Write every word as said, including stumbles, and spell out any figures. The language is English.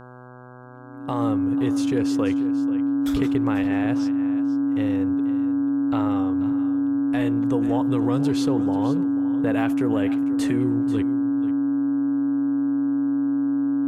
Um, it's just like kicking my ass, and um, and the lo- the runs are so long that after like two like